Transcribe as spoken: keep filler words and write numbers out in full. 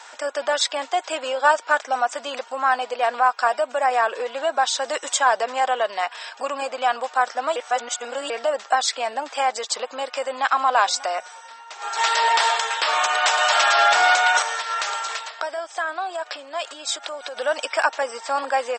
Toshkentda tabiiy gaz partlaması deyilib guman edilen vakada bir ayal öldü ve başladı üç adam yaralandı. Gurun edilen bu partlama yerde Toshkentning tejirchilik merkezine amalashdi. Qozog'istonning yaqinna ishi to'xtatilgan iki opozitsion gazeta